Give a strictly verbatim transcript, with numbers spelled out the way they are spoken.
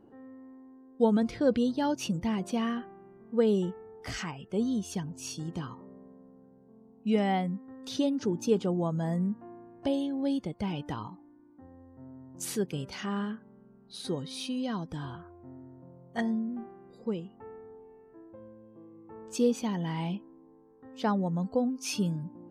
我们特别邀请大家为凯的意向祈祷，愿天主借着我们卑微的代祷，赐给他所需要的恩惠。接下来，让我们恭请